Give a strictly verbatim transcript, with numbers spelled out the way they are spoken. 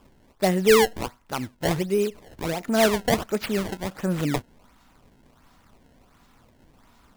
tehdy, tam tehdy, a jakmile do té skočí, tak jsem zmrt.